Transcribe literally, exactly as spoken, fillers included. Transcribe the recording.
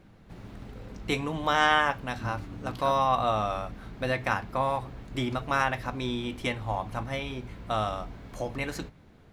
เตียงนุ่มมากนะครับแล้วก็บรรยากาศก็ดีมากๆนะครับมีเทียนหอมทำให้ภพเนี่ยรู้สึก